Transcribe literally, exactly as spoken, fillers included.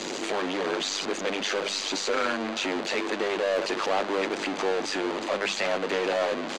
for years, with many trips to CERN, to take the data, to collaborate with people, to understand the data, and